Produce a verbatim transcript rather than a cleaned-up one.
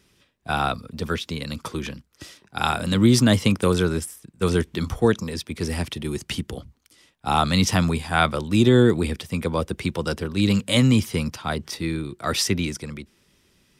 uh, diversity and inclusion. Uh, and the reason I think those are the th- those are important is because they have to do with people. Um, anytime we have a leader, we have to think about the people that they're leading. Anything tied to our city is going to be